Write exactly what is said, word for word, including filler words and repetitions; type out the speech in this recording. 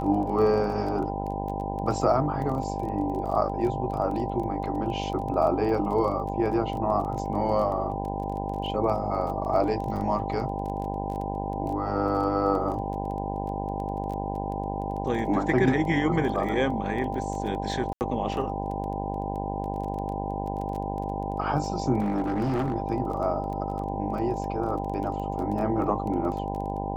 و بس اهم حاجه بس ي- يظبط عقليته وما يكملش بالعقليه اللي هو فيها دي، عشان هو حاسس ان هو شبه عقليه نيمار كده و... طيب ومحتاج تفتكر هيجي يوم من يظبط عقليته. الايام هيلبس تيشيرت رقم عشرة؟ حاسس ان لامين يامال محتاج يبقى مميز كده بنفسه، فاهم، يعمل رقم لنفسه.